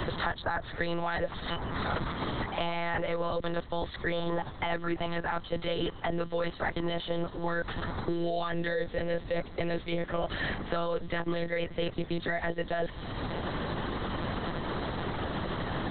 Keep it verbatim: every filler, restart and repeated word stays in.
Just touch that screen once, and it will open to full screen. Everything is up to date, and the voice recognition works wonders in this in this vehicle. So definitely a great safety feature, as it does